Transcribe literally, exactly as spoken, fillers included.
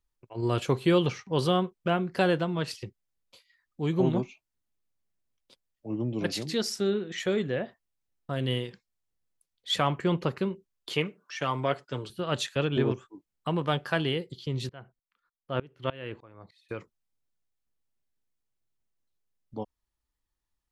Vallahi çok iyi olur. O zaman ben bir kareden başlayayım. Uygun mu? Olur. Uygundur hocam. Açıkçası şöyle, hani şampiyon takım kim? Şu an baktığımızda açık ara Liverpool. Liverpool. Ama ben kaleye ikinciden David Raya'yı koymak istiyorum.